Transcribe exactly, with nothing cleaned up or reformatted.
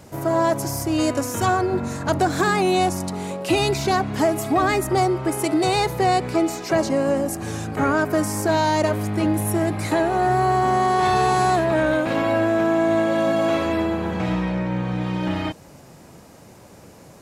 Far to see the son of the highest, king, shepherds, wise men with significant treasures, prophesied of things to come.